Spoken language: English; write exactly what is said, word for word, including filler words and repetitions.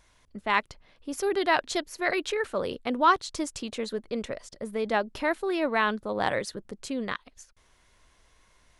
In fact, he sorted out chips very cheerfully and watched his teachers with interest as they dug carefully around the letters with the two knives.